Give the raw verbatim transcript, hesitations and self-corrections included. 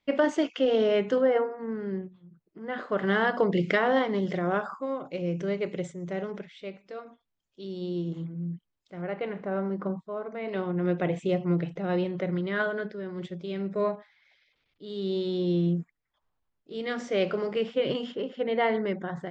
¿Qué pasa? Es que tuve un- una jornada complicada en el trabajo, eh, tuve que presentar un proyecto y la verdad que no estaba muy conforme, no, no me parecía como que estaba bien terminado, no tuve mucho tiempo y, y no sé, como que ge- en ge- en general me pasa.